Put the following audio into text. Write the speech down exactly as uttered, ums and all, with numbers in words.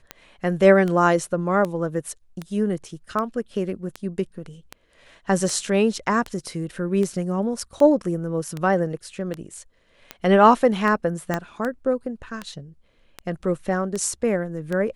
And therein lies the marvel of its unity, complicated with ubiquity, has a strange aptitude for reasoning almost coldly in the most violent extremities. And it often happens that heartbroken passion and profound despair in the very